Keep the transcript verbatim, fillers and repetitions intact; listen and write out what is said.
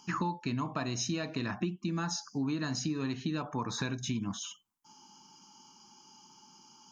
dijo que no parecía que las víctimas hubieran sido elegidas por ser chinos.